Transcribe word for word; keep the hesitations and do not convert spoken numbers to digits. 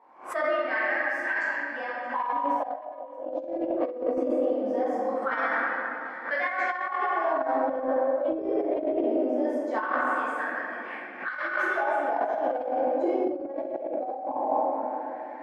सभी डाटा को साझा किया ताकि यूजर्स को फायदा पता चला कि इंटरकनेक्टेड यूजर्स चार से संबंधित है।